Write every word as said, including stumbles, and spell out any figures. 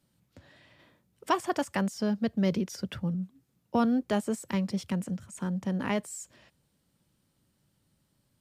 Was hat das Ganze mit Maddie zu tun? Und das ist eigentlich ganz interessant, denn als